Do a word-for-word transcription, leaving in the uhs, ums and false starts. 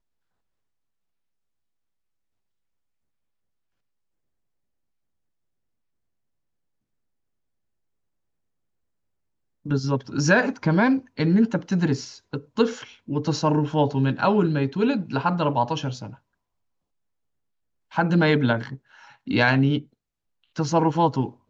بالظبط، زائد كمان ان انت بتدرس الطفل وتصرفاته من اول ما يتولد لحد اربعتاشر سنة، لحد ما يبلغ. يعني تصرفاته